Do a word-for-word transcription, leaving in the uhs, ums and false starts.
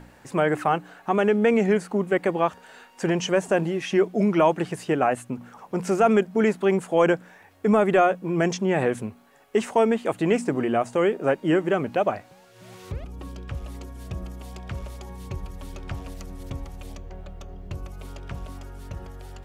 Ist mal gefahren, haben eine Menge Hilfsgut weggebracht zu den Schwestern, die schier Unglaubliches hier leisten. Und zusammen mit Bullis bringen Freude immer wieder Menschen hier helfen. Ich freue mich auf die nächste Bully Love Story. Seid ihr wieder mit dabei?